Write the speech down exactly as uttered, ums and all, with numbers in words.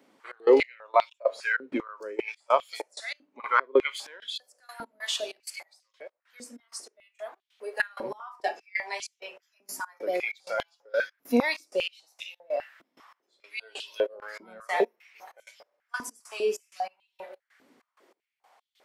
room. We got our laptops here, do our writing and stuff. That's right. Want to go have a look upstairs? Let's go. I'm going to show you upstairs. Okay. Here's the master bedroom. We've got a loft up here, a nice big king size bed. King size bed. Very spacious area. So really there's a living room there, right? Lots of space, lighting.